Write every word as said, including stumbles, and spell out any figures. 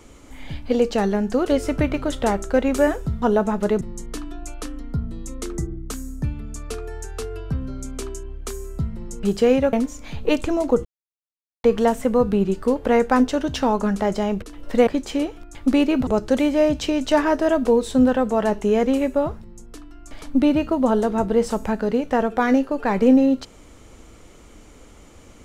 हेले चलंतु रेसिपीटी को स्टार्ट करिबा भल भाबरे। भिजाई फ्रेंड्स एठी मो गोटे ग्लास हेबो बिरी को प्राय पाँच रु छह घंटा जाए रखिछि। बिरी बतुरी जाइछि जहा द्वारा बहुत सुंदर बरा तैयारी हेबो। बिरी को भल भाबरे सफा करी तार पानी को काढी नै